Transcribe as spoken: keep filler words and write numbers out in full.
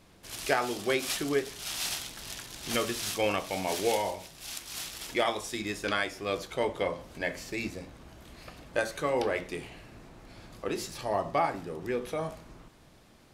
Got a little weight to it. You know, this is going up on my wall. Y'all will see this in Ice Loves Coco next season. That's cold right there. Oh, this is hard body though, real talk.